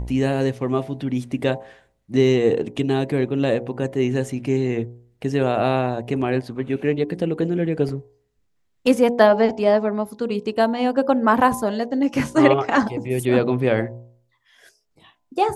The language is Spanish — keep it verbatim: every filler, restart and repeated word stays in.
vestida de forma futurística, de que nada que ver con la época, te dice así que, que se va a quemar el súper. Yo creería que está loca y no le haría caso. Y si estás vestida de forma futurística, medio que con más razón le tenés que hacer No, es que pío, yo voy a caso. confiar. Ya